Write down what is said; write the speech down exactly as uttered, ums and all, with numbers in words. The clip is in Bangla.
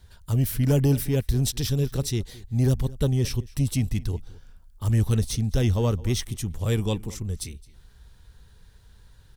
আমি ফিলাডেলফিয়া ট্রেন স্টেশনের কাছে নিরাপত্তা নিয়ে সত্যিই চিন্তিত। আমি ওখানে ছিনতাই হওয়ার বেশ কিছু ভয়ের গল্প শুনেছি।